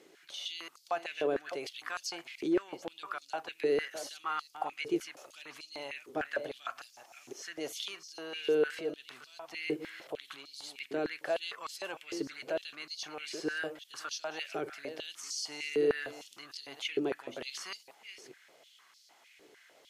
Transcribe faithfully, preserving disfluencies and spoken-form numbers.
și poate avea mai multe explicații. Eu o pun deocamdată pe seama competiției cu care vine partea privată. Se deschid firme private, policlinici, spitale, care oferă posibilitatea medicilor să desfășoare activități dintre cele mai complexe,